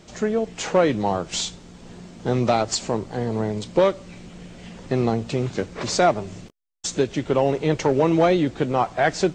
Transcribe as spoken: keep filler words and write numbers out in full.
Industrial trademarks, and that's from Ayn Rand's book in nineteen fifty-seven. That you could only enter one way, you could not exit